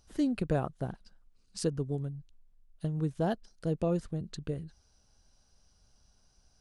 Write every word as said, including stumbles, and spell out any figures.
"Think about that," said the woman, and with that they both went to bed.